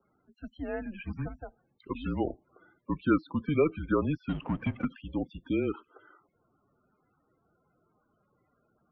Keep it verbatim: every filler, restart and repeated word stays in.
sociales, des choses mmh. comme ça. Absolument. Donc il y a ce côté-là, puis le dernier, c'est le côté peut-être identitaire.